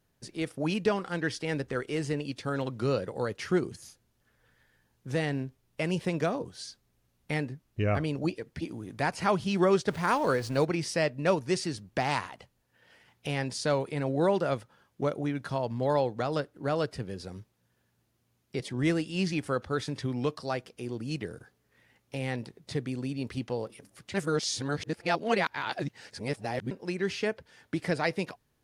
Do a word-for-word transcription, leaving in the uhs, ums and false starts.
If we don't understand that there is an eternal good or a truth, then anything goes. And yeah. I mean, we, that's how he rose to power, is nobody said, no, this is bad. And so in a world of what we would call moral rel- relativism, it's really easy for a person to look like a leader and to be leading people to leadership, because I think